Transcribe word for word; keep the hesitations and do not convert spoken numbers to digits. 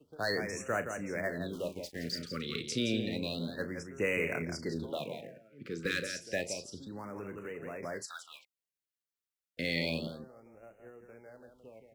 I described to you I had a near-death experience in twenty eighteen, and then every day I'm just getting better. Because that's, that's, if you want to live a great life, and